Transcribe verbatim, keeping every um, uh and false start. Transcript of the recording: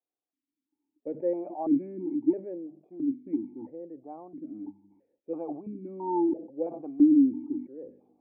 but they are then given to the saints. They're handed down to us so that we know what the meaning of Scripture is.